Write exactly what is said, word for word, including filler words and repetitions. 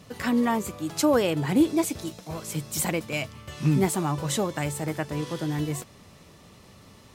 観覧席長栄マリーナ席を設置されて、うん、皆様をご招待されたということなんです。